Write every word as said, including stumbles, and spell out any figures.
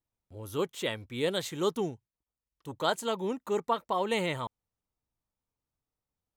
म्हजो चॅम्पियन आशिल्लो तूं! तुकाच लागून करपाक पावलें हें हांव.